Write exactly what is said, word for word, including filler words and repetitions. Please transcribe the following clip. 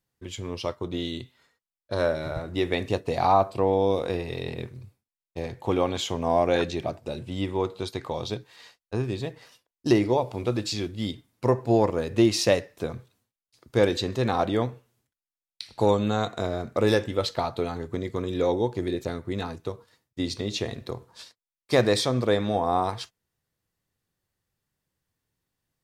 Ci sono un sacco di, eh, di eventi a teatro, e, e colonne sonore girate dal vivo, tutte queste cose. Lego appunto ha deciso di proporre dei set per il centenario con eh, relativa scatola, anche quindi con il logo che vedete anche qui in alto, Disney cento, che adesso andremo a